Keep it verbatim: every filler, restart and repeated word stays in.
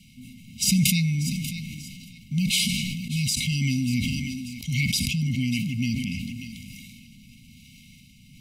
something much less common, like perhaps pomegranate would not be.